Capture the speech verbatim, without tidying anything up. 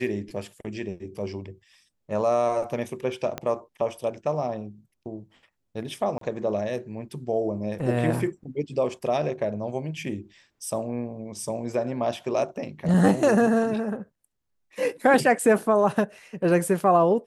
direito, acho que foi direito, a Júlia. Ela também foi para a Austrália e está lá. Hein? Tipo, eles falam que a vida lá é muito boa, né? O que eu É. fico com medo da Austrália, cara, não vou mentir, são, são os animais que lá tem, cara. Não vou mentir. Eu achava que você ia falar, eu achava que você ia falar outra